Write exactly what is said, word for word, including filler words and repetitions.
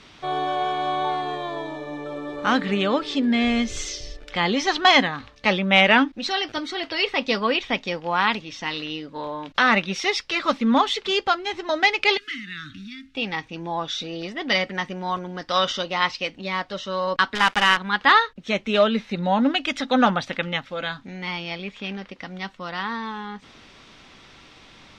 Αγριόχινες, καλή σας μέρα. Καλημέρα. Μισό λεπτό, μισό λεπτό. Ήρθα κι εγώ, ήρθα κι εγώ. Άργησα λίγο. Άργησες και έχω θυμώσει και είπα μια θυμωμένη καλημέρα. Γιατί να θυμώσεις? Δεν πρέπει να θυμώνουμε τόσο για, άσχε... για τόσο απλά πράγματα. Γιατί όλοι θυμώνουμε και τσακωνόμαστε καμιά φορά. Ναι, η αλήθεια είναι ότι καμιά φορά